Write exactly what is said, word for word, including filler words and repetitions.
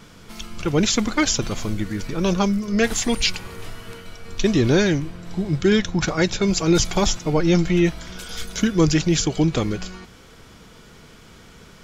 Der war nicht so begeistert davon gewesen. Die anderen haben mehr geflutscht. Kennt ihr, ne? Guten Bild, gute Items, alles passt, aber irgendwie fühlt man sich nicht so rund damit.